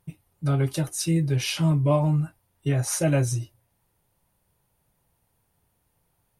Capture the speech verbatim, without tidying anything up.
dans le quartier de Champ-Borne et à Salazie.